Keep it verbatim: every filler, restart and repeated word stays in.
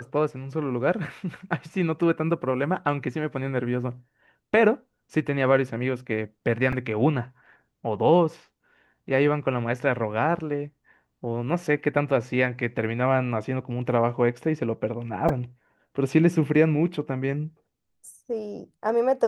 todas en un solo lugar. Ahí sí no tuve tanto problema, aunque sí me ponía nervioso. Pero sí tenía varios amigos que perdían de que una o dos. Y ahí iban con la maestra a rogarle. O no sé qué tanto hacían, que terminaban haciendo como un trabajo extra y se lo perdonaban. Pero sí le sufrían mucho también. Sí, a mí me